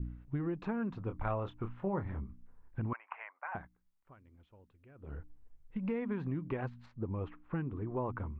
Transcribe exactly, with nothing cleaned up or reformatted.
We returned to the palace before him, and when he came back, finding us all together, he gave his new guests the most friendly welcome.